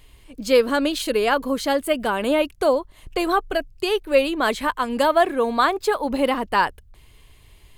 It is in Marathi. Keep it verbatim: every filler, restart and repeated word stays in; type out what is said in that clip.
जेव्हा मी श्रेया घोषालचे गाणे ऐकतो तेव्हा प्रत्येक वेळी माझ्या अंगावर रोमांच उभे राहतात.